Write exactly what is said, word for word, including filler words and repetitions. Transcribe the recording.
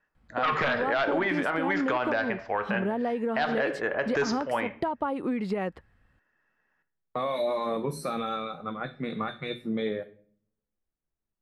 Okay, yeah, we've I mean we've gone back and forth, and at, at this point اه اه بص انا انا معاك مي- معاك مية في المية.